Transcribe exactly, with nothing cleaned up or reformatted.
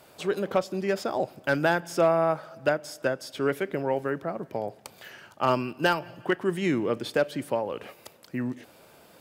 He's written a custom D S L, and that's, uh, that's, that's terrific, and we're all very proud of Paul. Um, now, quick review of the steps he followed. He